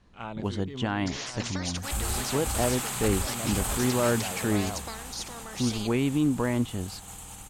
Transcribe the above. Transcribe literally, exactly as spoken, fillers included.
was a giant sycamore, split at its base into three large trees, whose waving branches